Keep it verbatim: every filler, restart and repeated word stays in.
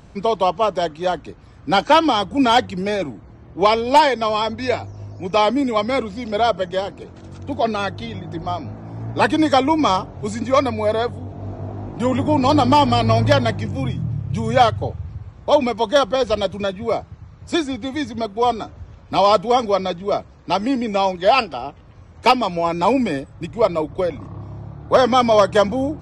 mtoto apate haki yake. Na kama hakuna haki Meru, wallahi nawaambia mtaamini wa Meru si Miraa peke yake. Tuko na akili timamu. Lakini Kaluma usijione mwerevu. Ndio ulikuwa unaona mama anaongea na kivuri juu yako. Wewe umepokea pesa na tunajua. Sisi T V zimekuona na watu wangu wanajua. Na mimi naongeanga kama mwanaume nikiwa na ukweli. Wewe mama wa Kiambu